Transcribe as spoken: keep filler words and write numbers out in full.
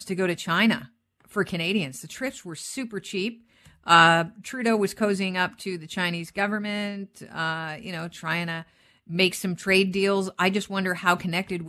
to go to China for Canadians. The trips were super cheap. Uh, Trudeau was cozying up to the Chinese government, uh, you know, trying to make some trade deals. I just wonder how connected